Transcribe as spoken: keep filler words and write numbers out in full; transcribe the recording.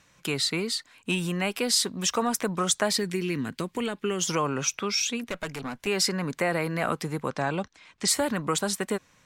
και εσείς, οι γυναίκες βρισκόμαστε μπροστά σε διλήμματα. Ο πολλαπλός ρόλος τους, είτε επαγγελματίες, είναι μητέρα, είναι οτιδήποτε άλλο, τις φέρνει μπροστά σε τέτοια